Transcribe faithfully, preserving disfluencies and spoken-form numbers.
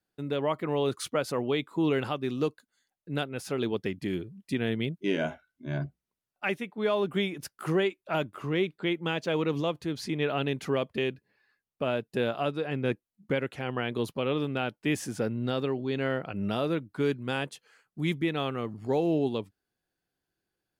and the Rock and Roll Express are way cooler in how they look, not necessarily what they do. Do you know what I mean? Yeah, yeah. I think we all agree it's great, a great, great match. I would have loved to have seen it uninterrupted, but uh, other and the better camera angles. But other than that, this is another winner, another good match. We've been on a roll of